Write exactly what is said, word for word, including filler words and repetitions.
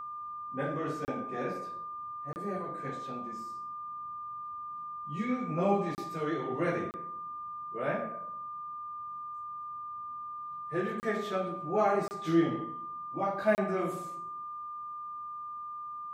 Members and guests, have you ever questioned this? You know this story already, right? Have you questioned what is dream? What kind of